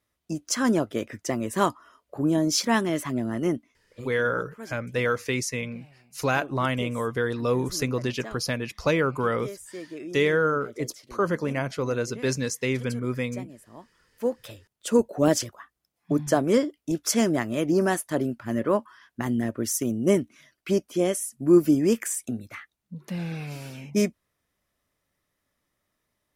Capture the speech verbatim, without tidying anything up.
이천여 개 극장에서 공연 실황을 상영하는 where um, they are facing flatlining or very low single-digit percentage player growth, there it's perfectly natural that as a business they've been moving 포케이 초고화질과 오 점 일 입체 음향의 리마스터링판으로 만나볼 수 있는 비티에스 Movie Weeks입니다. 네. 이